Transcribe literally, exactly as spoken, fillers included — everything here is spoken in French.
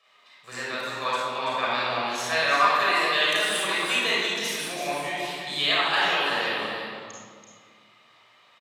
Vous êtes notre correspondant permanent en Israël. Alors après les Américains, ce sont les Britanniques qui se sont rendus hier à Jérusalem.